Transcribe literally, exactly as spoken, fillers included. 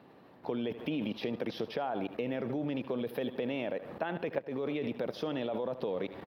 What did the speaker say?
collettivi, centri sociali, energumeni con le felpe nere, tante categorie di persone e lavoratori